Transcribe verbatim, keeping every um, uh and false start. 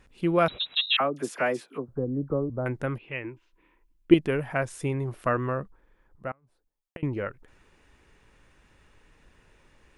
He was about the size of the little bantam hen Peter had seen in Farmer Brown's barnyard.